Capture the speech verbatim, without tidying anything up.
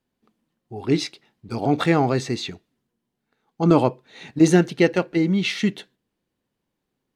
au risque de rentrer en récession. En Europe, les indicateurs P M I chutent.